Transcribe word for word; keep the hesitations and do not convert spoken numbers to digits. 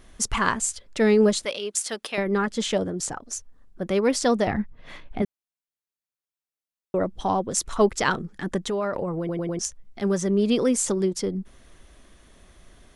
passed during which the apes took care not to show themselves, but they were still there, and a paw was poked out at the door or windows and was immediately saluted.